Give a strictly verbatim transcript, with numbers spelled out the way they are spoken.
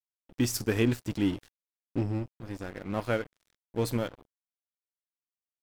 bis zu der Hälfte gleich. Mhm. Muss ich sagen. Nachher, was man